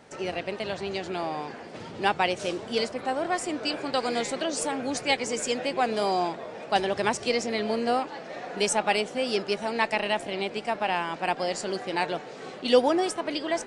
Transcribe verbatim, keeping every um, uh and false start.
Y de repente los niños no, no aparecen. Y el espectador va a sentir junto con nosotros esa angustia que se siente cuando, cuando lo que más quieres en el mundo desaparece y empieza una carrera frenética para, para poder solucionarlo. Y lo bueno de esta película es